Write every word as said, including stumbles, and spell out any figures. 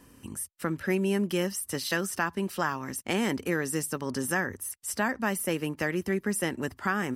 From premium gifts to show-stopping flowers and irresistible desserts, start by saving thirty-three percent with Prime